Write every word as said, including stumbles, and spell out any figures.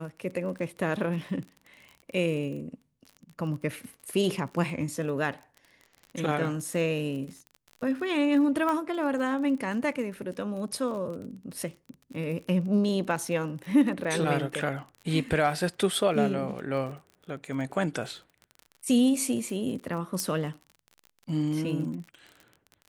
es que tengo que estar eh, como que fija pues en ese lugar. Claro. Entonces, pues bien, es un trabajo que la verdad me encanta, que disfruto mucho, no sé, eh, es mi pasión Claro, realmente. claro. Y pero haces tú sola Y lo, lo, lo que me cuentas. sí, sí, sí, trabajo sola, sí. Mm,